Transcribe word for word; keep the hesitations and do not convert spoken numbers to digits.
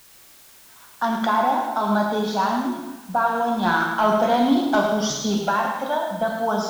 Encara el mateix any va guanyar el Premi Agustí Bartra de poesia.